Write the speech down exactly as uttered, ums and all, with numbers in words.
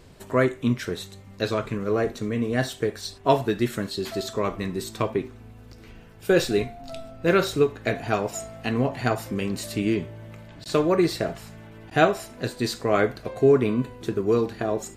great interest as I can relate to many aspects of the differences described in this topic. Firstly, let us look at health and what health means to you. So what is health? Health, as described according to the World Health